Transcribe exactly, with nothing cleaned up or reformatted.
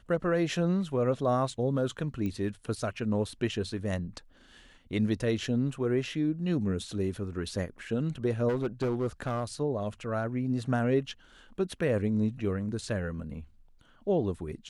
Preparations were at last almost completed for such an auspicious event. Invitations were issued numerously for the reception, to be held at Dilworth Castle after Irene's marriage, but sparingly during the ceremony, all of which